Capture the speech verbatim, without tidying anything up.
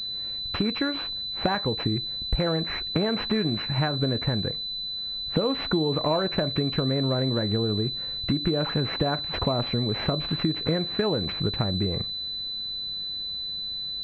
Teachers, faculty, parents, and students have been attending. Those schools are attempting to remain running regularly. D P S has staffed its classroom with substitutes and fill-ins for the time being.